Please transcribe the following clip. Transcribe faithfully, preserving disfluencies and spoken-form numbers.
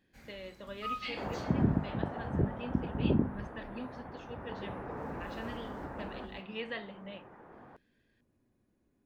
ت- تغيري في شيب جسمك مثلا سنتين في البيت، بس تاخديهم ست شهور في الجيم عشان التم... الأجهزة اللي هناك.